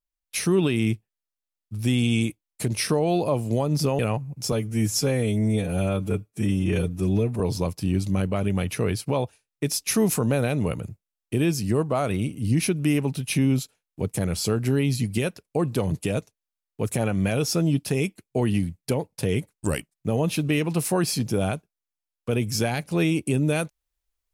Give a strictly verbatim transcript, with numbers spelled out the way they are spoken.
truly the control of one's own, you know, it's like the saying uh, that the uh, the liberals love to use, my body, my choice. Well, it's true for men and women. It is your body. You should be able to choose what kind of surgeries you get or don't get, what kind of medicine you take or you don't take. Right. No one should be able to force you to that. But exactly in that